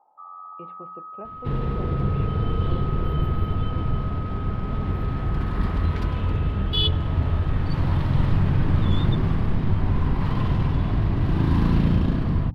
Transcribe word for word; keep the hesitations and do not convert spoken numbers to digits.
It was a pleasant revolution.